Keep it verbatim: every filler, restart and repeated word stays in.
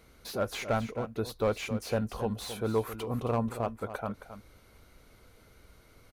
ist als Standort des Deutschen Zentrums für Luft- und Raumfahrt bekannt.